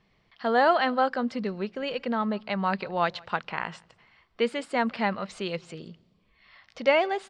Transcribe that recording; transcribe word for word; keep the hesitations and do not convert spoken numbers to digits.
Hello and welcome to the weekly Economic and Market Watch podcast. This is Sam Kem of C F C. Today, let's